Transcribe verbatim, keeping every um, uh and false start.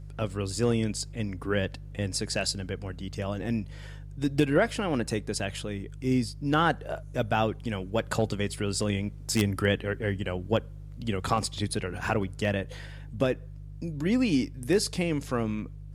of resilience and grit and success in a bit more detail. And, and the, the direction I want to take this actually is not about, you know, what cultivates resiliency and grit, or, or you know, what, you know, constitutes it, or how do we get it. But really, this came from